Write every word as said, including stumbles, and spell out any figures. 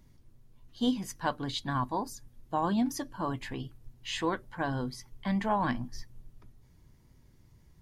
He has published novels, volumes of poetry, short prose, and drawings.